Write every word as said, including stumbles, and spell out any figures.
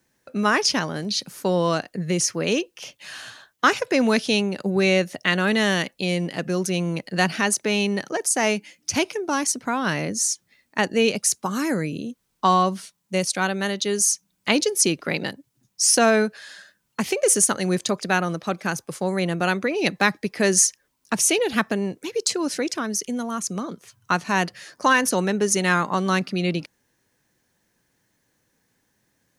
My challenge for this week, I have been working with an owner in a building that has been, let's say, taken by surprise at the expiry of their strata manager's agency agreement. So I think this is something we've talked about on the podcast before, Rena, but I'm bringing it back because I've seen it happen maybe two or three times in the last month. I've had clients or members in our online community